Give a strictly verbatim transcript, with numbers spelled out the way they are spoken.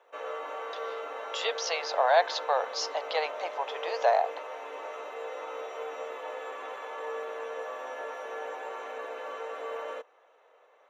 Gypsies are experts at getting people to do that.